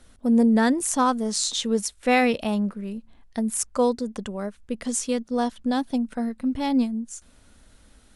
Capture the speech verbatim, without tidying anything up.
When the nun saw this, she was very angry and scolded the dwarf because he had left nothing for her companions.